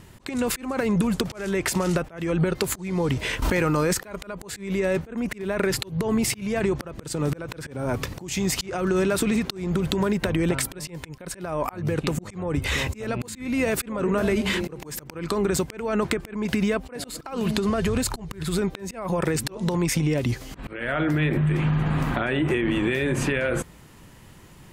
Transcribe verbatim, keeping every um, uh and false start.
que no firmará indulto para el exmandatario Alberto Fujimori, pero no descarta la posibilidad de permitir el arresto domiciliario para personas de la tercera edad. Kuczynski habló de la solicitud de indulto humanitario del expresidente encarcelado Alberto Fujimori y de la posibilidad de firmar una ley propuesta por el Congreso peruano que permitiría a presos adultos mayores cumplir su sentencia bajo arresto domiciliario. Realmente hay evidencias